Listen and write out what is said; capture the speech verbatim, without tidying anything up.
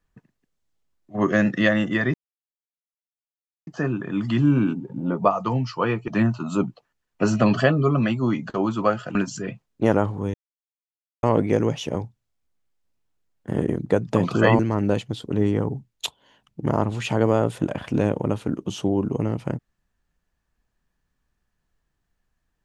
وإن- يعني يا ريت ال- الجيل اللي بعدهم شويه كده الدنيا تتظبط. بس انت متخيل إن دول لما يجوا يتجوزوا بقى يخلون ازاي؟ يا لهوي. اه أجيال وحشة أوي. يعني بجد انت متخيل؟ هيطلعوا ما عندهاش مسؤولية و... وما يعرفوش حاجة بقى في الأخلاق ولا في الأصول ولا فاهم.